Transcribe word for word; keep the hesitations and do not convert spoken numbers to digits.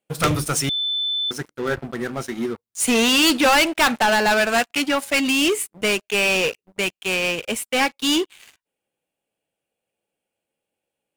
gustando esta cita, parece que te voy a acompañar más seguido. Sí, yo encantada, la verdad que yo feliz de que, de que esté aquí.